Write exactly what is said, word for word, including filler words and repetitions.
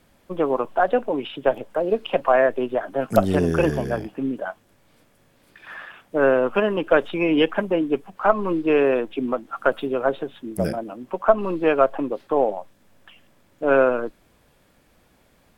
적으로 따져보기 시작했다 이렇게 봐야 되지 않을까 저는 예. 그런 생각이 듭니다. 어 그러니까 지금 예컨대 이제 북한 문제 지금 아까 지적하셨습니다만 네. 북한 문제 같은 것도 어